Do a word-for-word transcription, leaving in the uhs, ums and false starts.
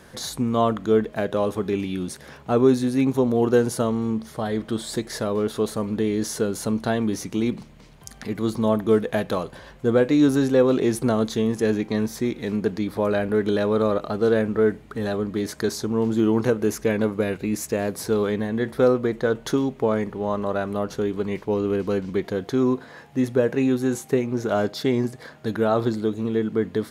It's not good at all for daily use. I was using for more than some five to six hours for some days, uh, some time basically. It was not good at all. The battery usage level is now changed, as you can see in the default Android eleven or other Android eleven based custom ROMs. You don't have this kind of battery stats. So in Android twelve beta two point one, or I'm not sure even it was available in beta two, these battery usage things are changed. The graph is looking a little bit different.